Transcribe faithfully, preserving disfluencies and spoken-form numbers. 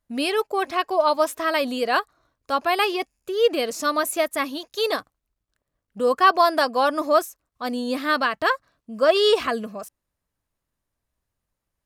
मेरो कोठाको अवस्थालाई लिएर तपाईँलाई यति धेर समस्या चाहिँ किन? ढोका बन्द गर्नुहोस् अनि यहाँबाट गइहाल्नुहोस्।